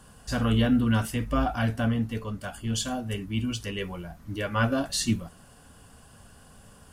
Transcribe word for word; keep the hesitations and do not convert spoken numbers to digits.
desarrollando una cepa altamente contagiosa del virus del ébola, llamada Shiva.